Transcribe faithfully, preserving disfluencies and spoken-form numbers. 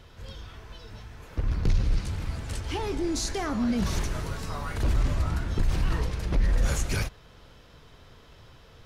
Helden sterben nicht.